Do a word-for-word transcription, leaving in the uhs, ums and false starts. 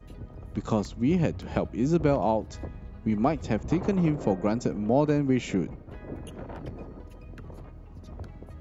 Because we had to help Isabel out, we might have taken him for granted more than we should.